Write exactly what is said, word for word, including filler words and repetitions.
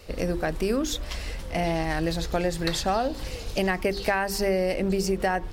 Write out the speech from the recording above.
educatius, eh, a les escoles bressol. En aquest cas eh, hem visitat